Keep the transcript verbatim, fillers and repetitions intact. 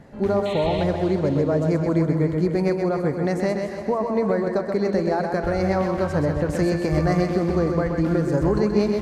पूरा फॉर्म है, पूरी बल्लेबाजी है, पूरी विकेट कीपिंग है, पूरा फिटनेस है, वो अपनी वर्ल्ड कप के लिए तैयार कर रहे हैं और उनका सेलेक्टर से ये कहना है कि उनको एक बार टीम में ज़रूर देखें।